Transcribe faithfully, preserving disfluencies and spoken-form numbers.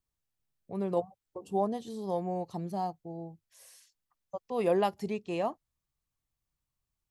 오늘 너무 조언해 주셔서 너무 감사하고 또 연락 드릴게요.